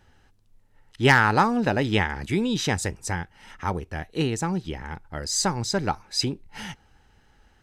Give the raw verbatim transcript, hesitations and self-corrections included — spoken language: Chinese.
野狼辣辣羊群里向成长，也会得爱上羊而丧失狼性。